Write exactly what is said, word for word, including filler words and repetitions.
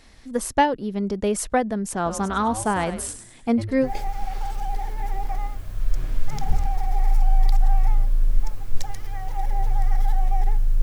the spout even did they spread themselves on all sides, and grew